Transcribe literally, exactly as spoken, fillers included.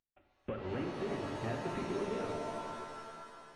But LinkedIn has the people to do.